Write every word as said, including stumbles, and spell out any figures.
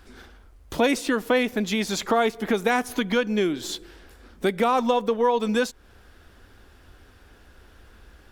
Place your faith in Jesus Christ, because that's the good news. That God loved the world in this